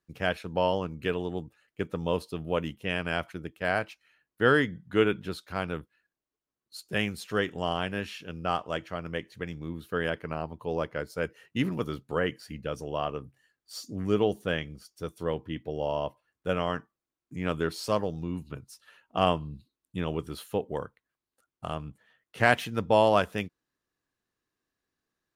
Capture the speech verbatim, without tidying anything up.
and catch the ball and get a little, get the most of what he can after the catch. Very good at just kind of staying straight line-ish and not like trying to make too many moves. Very economical. Like I said, even with his breaks, he does a lot of little things to throw people off that aren't, you know, they're subtle movements, um, you know, with his footwork. Um, catching the ball, I think